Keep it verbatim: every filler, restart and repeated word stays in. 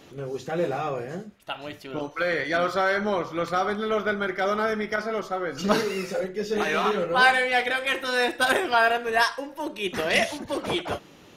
Me gusta el helado, ¿eh? Está muy chulo. Hombre, ya lo sabemos. Lo saben los del Mercadona de mi casa, lo saben. Sí, y saben que es el vídeo, ¿no? Madre mía, creo que esto se está desmadrando ya un poquito, ¿eh? Un poquito.